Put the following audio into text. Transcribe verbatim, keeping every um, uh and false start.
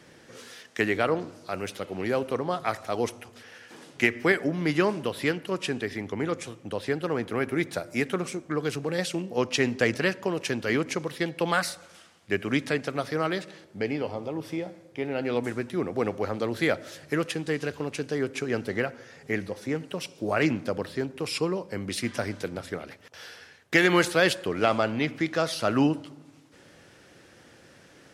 que llegaron a nuestra comunidad autónoma hasta agosto, que fue un millón doscientos ochenta y cinco mil doscientos noventa y nueve turistas. Y esto lo que supone es un ochenta y tres coma ochenta y ocho por ciento más de turistas internacionales venidos a Andalucía que en el año dos mil veintiuno. Bueno, pues Andalucía el ochenta y tres coma ochenta y ocho por ciento y Antequera el doscientos cuarenta por ciento solo en visitas internacionales. ¿Qué demuestra esto? La magnífica salud